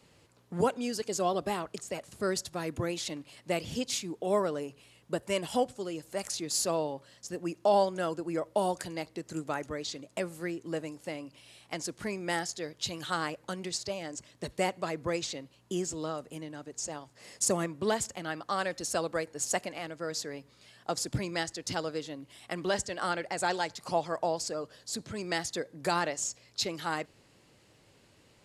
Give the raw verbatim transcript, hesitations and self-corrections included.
What music is all about, it's that first vibration that hits you orally, but then hopefully affects your soul, so that we all know that we are all connected through vibration, every living thing. And Supreme Master Ching Hai understands that that vibration is love in and of itself. So I'm blessed and I'm honored to celebrate the second anniversary of Supreme Master Television, and blessed and honored, as I like to call her also, Supreme Master Goddess Ching Hai.